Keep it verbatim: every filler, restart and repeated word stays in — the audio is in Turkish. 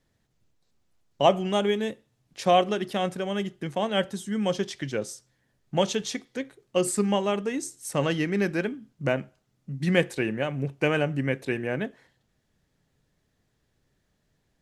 Abi bunlar beni çağırdılar, iki antrenmana gittim falan. Ertesi gün maça çıkacağız. Maça çıktık. Asılmalardayız. Sana yemin ederim ben bir metreyim ya. Muhtemelen bir metreyim yani.